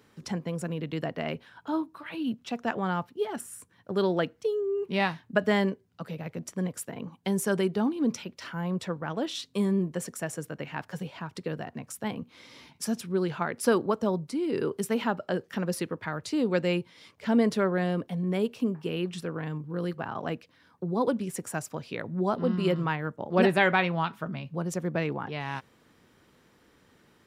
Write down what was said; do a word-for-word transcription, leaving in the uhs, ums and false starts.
ten things I need to do that day. Oh, great. Check that one off. Yes. A little like ding. Yeah. But then, okay, I get to the next thing. And so they don't even take time to relish in the successes that they have because they have to go to that next thing. So that's really hard. So what they'll do is they have a kind of a superpower too, where they come into a room and they can gauge the room really well. Like, what would be successful here? What would mm. be admirable? What now, does everybody want from me? What does everybody want? Yeah.